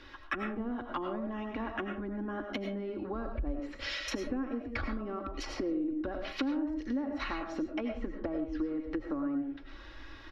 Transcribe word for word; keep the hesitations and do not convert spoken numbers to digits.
Anger, our own anger, anger in the, ma- in the workplace. So that is coming up soon. But first, let's have some Ace of Base with the sign.